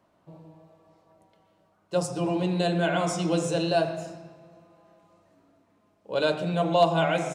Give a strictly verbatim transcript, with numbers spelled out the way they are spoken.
تصدر منا المعاصي والزلات، ولكن الله عز